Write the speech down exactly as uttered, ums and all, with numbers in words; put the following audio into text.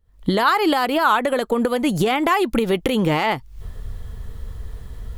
Lorry லாரியா ஆடுகள கொண்டு வந்து ஏன்டா இப்படி வெட்டுறீங்க?